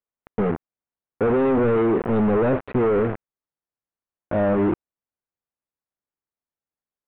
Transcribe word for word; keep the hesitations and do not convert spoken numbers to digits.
But anyway, on the left here, uh,